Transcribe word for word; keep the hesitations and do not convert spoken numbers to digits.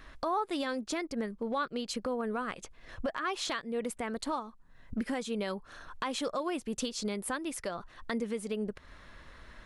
All the young gentlemen will want me to go and write, but I shan't notice them at all, because, you know, I shall always be teaching in Sunday school and visiting the...